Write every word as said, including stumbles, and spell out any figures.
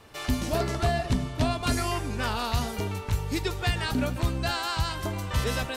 Volver como alumna y tu pena profunda.